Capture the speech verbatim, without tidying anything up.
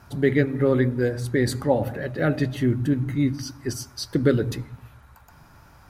Began rolling the spacecraft at altitude to increase its stability.